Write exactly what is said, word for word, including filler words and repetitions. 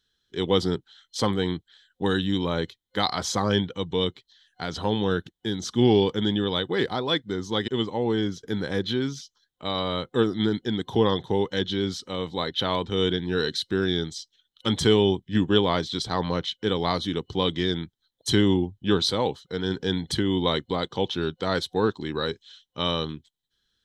It wasn't something where you like got assigned a book as homework in school and then you were like, wait, I like this. Like it was always in the edges, uh, or in the, in the quote unquote edges of like childhood and your experience, until you realize just how much it allows you to plug in to yourself and in, into like Black culture diasporically, right? Um,